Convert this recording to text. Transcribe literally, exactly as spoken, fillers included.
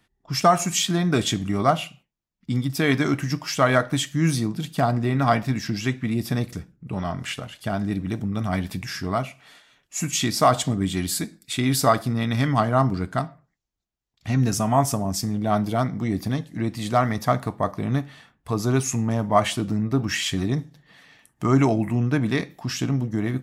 Kuşlar süt şişelerini de açabiliyorlar. İngiltere'de ötücü kuşlar yaklaşık yüz yıldır kendilerini hayrete düşürecek bir yetenekle donanmışlar. Kendileri bile bundan hayrete düşüyorlar. Süt şişesi açma becerisi şehir sakinlerini hem hayran bırakan hem de zaman zaman sinirlendiren bu yetenek, üreticiler metal kapaklarını pazara sunmaya başladığında bu şişelerin, böyle olduğunda bile kuşların bu görevi